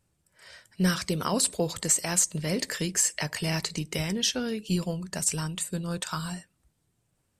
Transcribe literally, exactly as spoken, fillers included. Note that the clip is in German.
Nach dem Ausbruch des Ersten Weltkriegs erklärte die dänische Regierung das Land für neutral.